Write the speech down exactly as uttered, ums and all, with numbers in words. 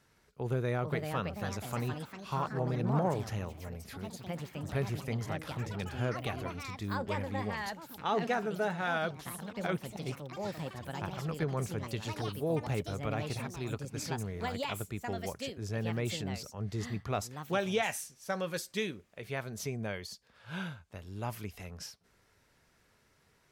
Although they are Although great they fun, are great there's fun. a funny, funny, funny heartwarming and moral tale running through it. Plenty of things, plenty of things like hunting and herb gathering to do I'll whenever you want. Herbs. I'll gather the herbs. I've not been one for digital wallpaper, but I I've not been one for digital wallpaper, but I could happily look at the scenery well, like yes, other people watch Zenimations on Disney Plus. Well, things. yes, some of us do, if you haven't seen those. They're lovely things.